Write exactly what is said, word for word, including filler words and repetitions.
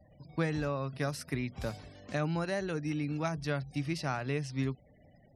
quello che ho scritto. È un modello di linguaggio artificiale sviluppato